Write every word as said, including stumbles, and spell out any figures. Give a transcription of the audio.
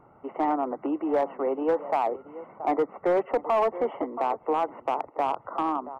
be found on the B B S radio site and at spiritual politician dot blogspot dot com.